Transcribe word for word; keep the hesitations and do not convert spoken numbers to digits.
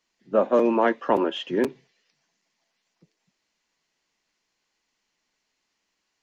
The home I promised you.